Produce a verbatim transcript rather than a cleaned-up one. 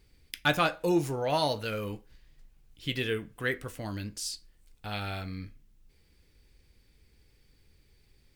I thought overall, though, he did a great performance. Um,